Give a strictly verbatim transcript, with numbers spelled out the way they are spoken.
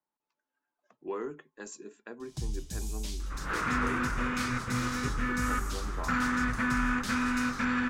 Work as if everything depends on me, but pray as if it depends on God.